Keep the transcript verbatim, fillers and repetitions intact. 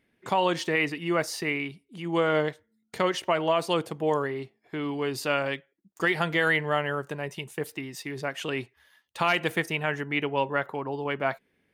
college days at U S C, you were coached by Laszlo Tibori, who was a great Hungarian runner of the nineteen fifties. He was actually tied the fifteen hundred meter world record all the way back